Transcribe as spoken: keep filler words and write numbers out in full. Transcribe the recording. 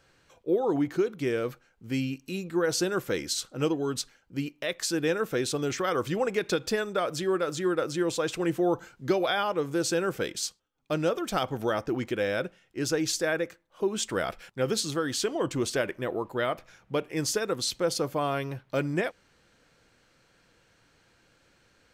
Or we could give the egress interface. In other words, the exit interface on this router. If you want to get to ten dot zero dot zero dot zero slash twenty-four, go out of this interface. Another type of route that we could add is a static host route. Now, this is very similar to a static network route, but instead of specifying a network,